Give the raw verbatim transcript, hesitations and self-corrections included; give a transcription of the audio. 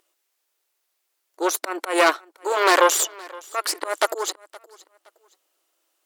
Kustantaja Gummerus kaksituhattakuusi.